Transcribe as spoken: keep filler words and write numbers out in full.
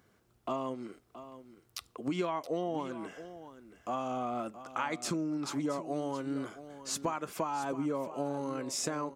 Um, um, we are on, we are on uh, uh, iTunes. We are on Spotify. We are on Sound.